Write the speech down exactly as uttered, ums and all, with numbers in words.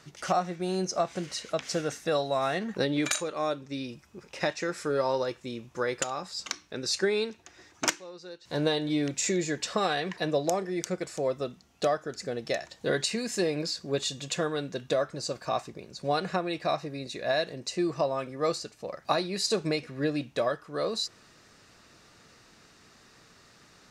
coffee beans up and up to the fill line. Then you put on the catcher for all like the break-offs and the screen. You close it, and then you choose your time, and the longer you cook it for, the darker it's going to get. There are two things which determine the darkness of coffee beans. One, how many coffee beans you add, and two, how long you roast it for. I used to make really dark roast.